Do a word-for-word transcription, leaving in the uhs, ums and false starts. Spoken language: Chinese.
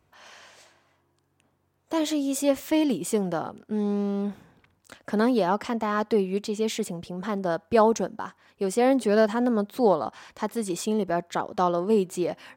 但是一些非理性的，嗯，可能也要看大家对于这些事情评判的标准吧。有些人觉得他那么做了，他自己心里边找到了慰藉，